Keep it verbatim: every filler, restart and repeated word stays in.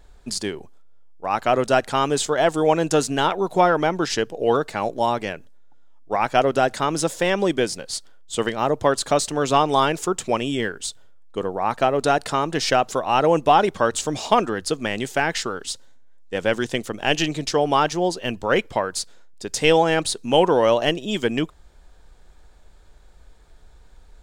do. rock auto dot com is for everyone and does not require membership or account login. rock auto dot com is a family business, serving auto parts customers online for twenty years. Go to rock auto dot com to shop for auto and body parts from hundreds of manufacturers. They have everything from engine control modules and brake parts to tail lamps, motor oil, and even new